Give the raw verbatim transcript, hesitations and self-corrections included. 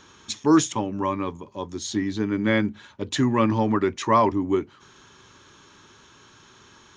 first home run of, of the season, and then a two-run homer to Trout, who would